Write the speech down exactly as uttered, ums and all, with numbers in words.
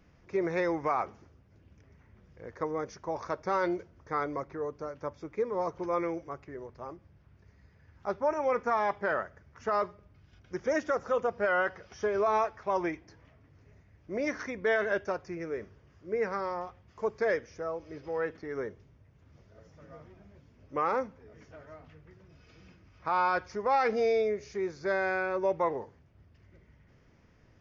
פסוקים ה' וו'. כמובן שכל חתן כאן מכיר את הפסוקים, אבל כולנו מכירים אותם. אז בואו נראה את הפרק. עכשיו, לפני שתתחיל את הפרק, שאלה כללית. מי חיבר את התהילים? מי הכותב של מזמורי תהילים? מה? התשובה היא שזה לא ברור.